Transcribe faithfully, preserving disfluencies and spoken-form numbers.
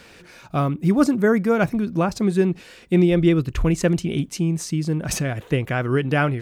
Um, he wasn't very good. I think it was, last time he was in, in the N B A was the twenty seventeen eighteen season. I say I think. I have it written down here.